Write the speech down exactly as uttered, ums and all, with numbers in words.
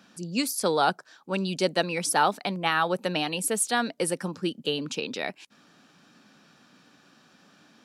used to look when you did them yourself, and now with the Mani system is a complete game changer.